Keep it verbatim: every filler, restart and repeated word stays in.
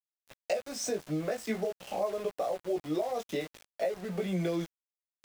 Ever since Messi won Ballon d'Or award last year, everybody knows